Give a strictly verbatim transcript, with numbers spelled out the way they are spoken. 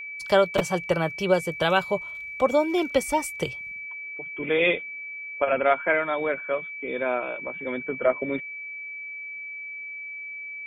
buscar otras alternativas de trabajo. ¿Por dónde empezaste? Postulé para trabajar en una warehouse, que era básicamente un trabajo muy